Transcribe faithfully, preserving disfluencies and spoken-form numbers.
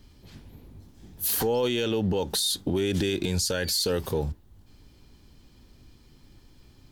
Four yellow box wey dey inside circle.